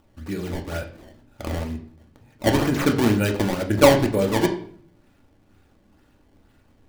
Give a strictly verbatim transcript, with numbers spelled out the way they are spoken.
dealing with that. Um, I wasn't simply nice to my, I've been telling people, I go,